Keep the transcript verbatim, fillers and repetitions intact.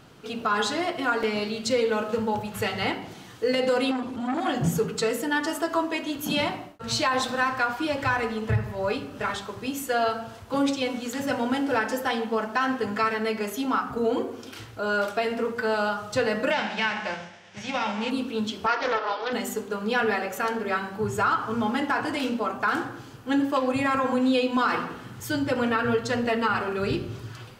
Echipaje ale liceilor dâmbovițene, le dorim mult succes în această competiție și aș vrea ca fiecare dintre voi, dragi copii, să conștientizeze momentul acesta important în care ne găsim acum, pentru că celebrăm, iată, Ziua Unirii Principatelor Române sub domnia lui Alexandru Ioan Cuza, un moment atât de important în făurirea României mari. Suntem în anul centenarului